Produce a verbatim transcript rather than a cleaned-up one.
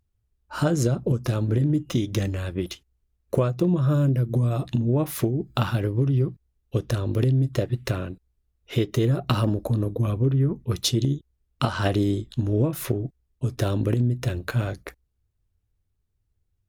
haza otambure emiti igana abiri. Kwata omuhanda gwa muwafu ahari buryo otambure emita bitano. Hetera aha mukono gwa buryo okiri ahari muwafu otambure emita nkaaga.